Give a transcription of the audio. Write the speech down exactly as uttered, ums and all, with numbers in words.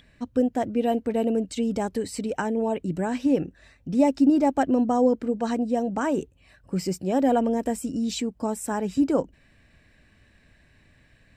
Pentadbiran Perdana Menteri Datuk Seri Anwar Ibrahim diyakini dapat membawa perubahan yang baik, khususnya dalam mengatasi isu kos sara hidup.